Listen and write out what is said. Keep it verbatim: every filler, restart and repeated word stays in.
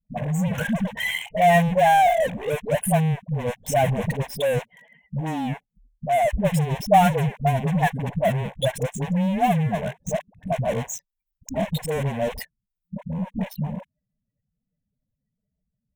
and uh, at some side note to this story, the uh, person who responded uh, didn't have to be Department of Justice. It was the U N Miller. So I thought it was uh, just a little note.